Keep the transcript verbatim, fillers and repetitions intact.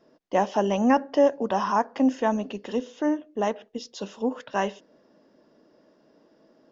Der verlängerte oder hakenförmige Griffel bleibt bis zur Fruchtreife.